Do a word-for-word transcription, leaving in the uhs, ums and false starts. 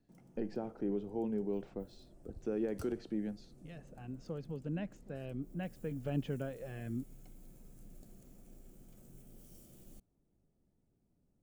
Exactly, it was a whole new world for us. But uh, yeah, good experience. Yes, and so I suppose the next um, next big venture that um,